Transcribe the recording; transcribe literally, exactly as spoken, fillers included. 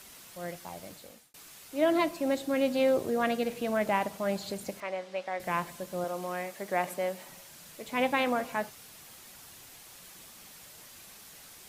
four to five inches. We don't have too much more to do. We want to get a few more data points just to kind of make our graphs look a little more progressive. We're trying to find more calculations.